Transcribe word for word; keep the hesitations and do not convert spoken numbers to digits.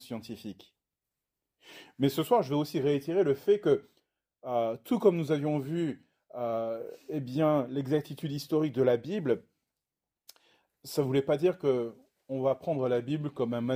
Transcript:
scientifique. Mais ce soir, je vais aussi réitérer le fait que, euh, tout comme nous avions vu euh, eh bien, l'exactitude historique de la Bible, ça ne voulait pas dire qu'on va prendre la Bible comme un